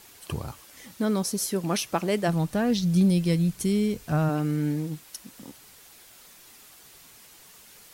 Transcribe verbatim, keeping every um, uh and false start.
histoire. Non, non, c'est sûr. Moi, je parlais davantage d'inégalité... Euh...